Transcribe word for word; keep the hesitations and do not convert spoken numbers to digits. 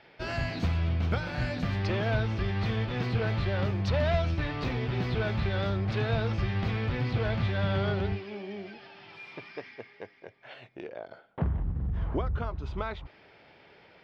Tennessee to destruction, Tennessee to destruction, Tennessee to destruction. Yeah. Welcome to Smash.